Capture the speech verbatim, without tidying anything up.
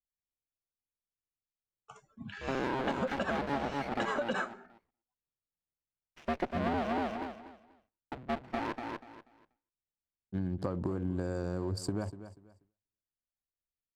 امم طيب وال... والسباحة؟